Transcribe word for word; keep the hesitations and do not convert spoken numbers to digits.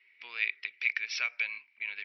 they, they pick this up and, you know, they